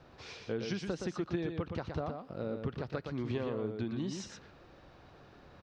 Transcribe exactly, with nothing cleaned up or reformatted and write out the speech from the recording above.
Euh, juste, juste à ses côtés, Paul Carta, euh, Paul Carta qui nous vient de Nice.